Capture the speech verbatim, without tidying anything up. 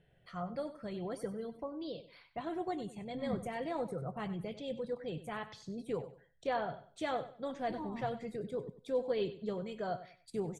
糖都可以，我喜欢用蜂蜜。然后如果你前面没有加料酒的话，嗯、你在这一步就可以加啤酒，这样这样弄出来的红烧汁就就就会有那个酒